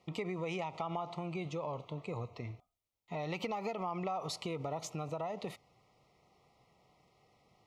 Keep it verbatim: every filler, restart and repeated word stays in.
उनके भी वही अहकामात होंगे जो औरतों के होते हैं। लेकिन अगर मामला उसके बरक्स नज़र आए तो